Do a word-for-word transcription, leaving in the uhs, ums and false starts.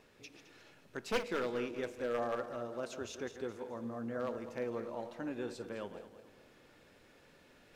particularly if there are uh, less restrictive or more narrowly tailored alternatives available.